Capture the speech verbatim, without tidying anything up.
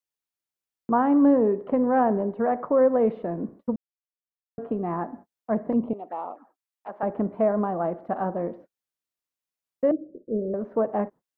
My mood can run in direct correlation to what I'm looking at or thinking about as I compare my life to others. This is what